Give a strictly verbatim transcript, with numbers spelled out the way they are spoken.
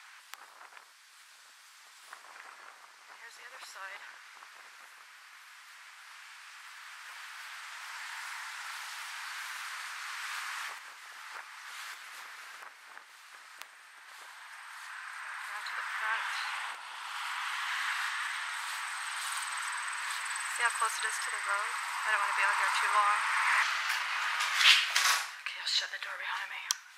Here's the other side. Down to the front. See how close it is to the road? I don't want to be out here too long. Okay, I'll shut the door behind me.